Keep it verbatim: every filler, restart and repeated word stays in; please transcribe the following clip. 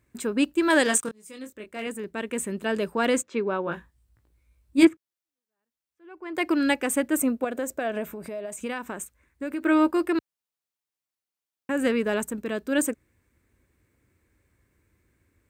víctima de las condiciones precarias del Parque Central de Juárez, Chihuahua. Y es que solo cuenta con una caseta sin puertas para el refugio de las jirafas, lo que provocó que debido a las temperaturas